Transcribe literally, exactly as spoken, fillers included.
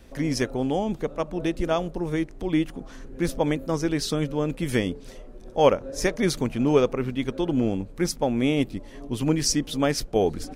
crise econômica para poder tirar um proveito político, principalmente nas eleições do ano que vem. Ora, se a crise continua, ela prejudica todo mundo, principalmente os municípios mais pobres.